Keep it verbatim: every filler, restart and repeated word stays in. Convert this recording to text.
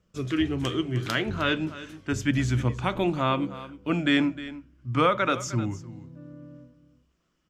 natürlich nochmal irgendwie reinhalten, dass wir diese Verpackung haben und den Burger dazu.